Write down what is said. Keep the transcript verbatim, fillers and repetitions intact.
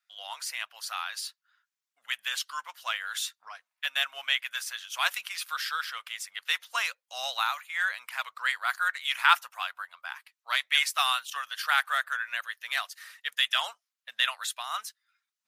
long sample size with this group of players. Right. And then we'll make a decision. So I think he's for sure showcasing. If they play all out here and have a great record, you'd have to probably bring him back, right? Based on sort of the track record and everything else. If they don't, and they don't respond,